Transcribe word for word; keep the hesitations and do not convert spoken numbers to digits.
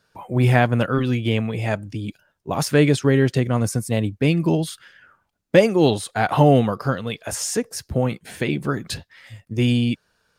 we have in the early game, we have the Las Vegas Raiders taking on the Cincinnati Bengals. Bengals at home are currently a six-point favorite. The